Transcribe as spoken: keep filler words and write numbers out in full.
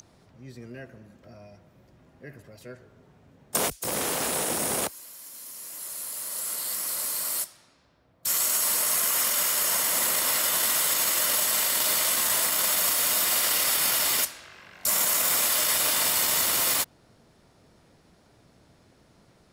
I'm using an air, com uh, air compressor.